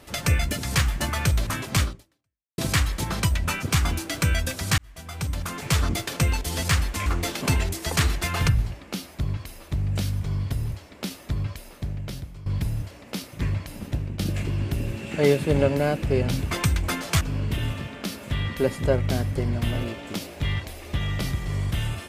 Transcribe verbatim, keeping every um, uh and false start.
Ayusin lang natin. Plaster natin ng maigi.